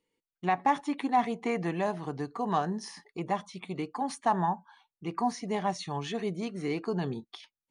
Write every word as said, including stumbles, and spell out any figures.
La particularité de l'œuvre de Commons est d'articuler constamment des considérations juridiques et économiques.